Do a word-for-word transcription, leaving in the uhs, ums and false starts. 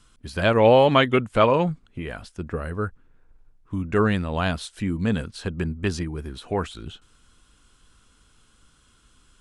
"Is that all, my good fellow?" he asked the driver, who during the last few minutes had been busy with his horses.